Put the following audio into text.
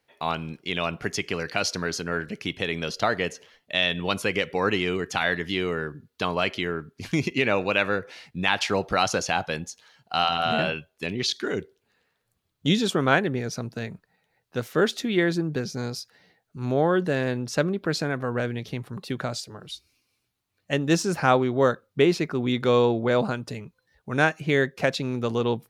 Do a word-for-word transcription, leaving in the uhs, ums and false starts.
on, you know, on particular customers in order to keep hitting those targets. And once they get bored of you or tired of you or don't like you or, you know, whatever natural process happens, uh, yeah. then you're screwed. You just reminded me of something. The first two years in business, more than seventy percent of our revenue came from two customers. And this is how we work. Basically, we go whale hunting. We're not here catching the little